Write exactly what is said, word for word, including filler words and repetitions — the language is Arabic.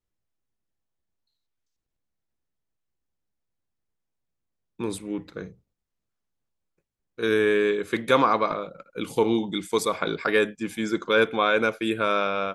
مظبوط أيوة. إيه، في الجامعة بقى الخروج، الفسح، الحاجات دي في ذكريات معينة فيها؟